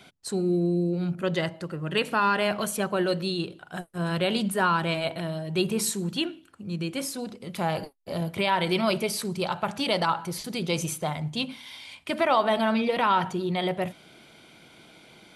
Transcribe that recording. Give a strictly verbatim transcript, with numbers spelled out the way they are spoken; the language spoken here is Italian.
su un progetto che vorrei fare, ossia quello di eh, realizzare eh, dei tessuti, quindi dei tessuti, cioè eh, creare dei nuovi tessuti a partire da tessuti già esistenti, che però vengano migliorati nelle